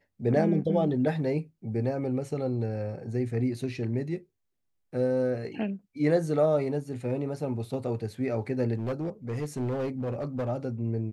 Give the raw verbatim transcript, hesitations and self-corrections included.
بنعمل طبعا امم. ان احنا ايه، بنعمل مثلا آه، زي فريق سوشيال ميديا، آه، حلو. ينزل اه ينزل فهماني مثلا بوستات او تسويق او كده للندوه، بحيث ان هو يكبر اكبر عدد من